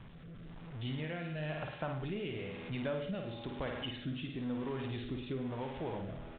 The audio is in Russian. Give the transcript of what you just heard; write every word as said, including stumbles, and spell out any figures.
Генеральная Ассамблея не должна выступать исключительно в роли дискуссионного форума.